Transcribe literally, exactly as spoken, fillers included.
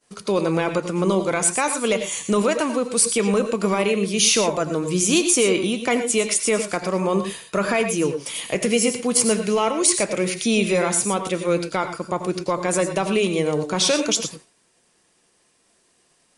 Мы об этом много рассказывали, но в этом выпуске мы поговорим еще об одном визите и контексте, в котором он проходил. Это визит Путина в Беларусь, который в Киеве рассматривают как попытку оказать давление на Лукашенко, чтобы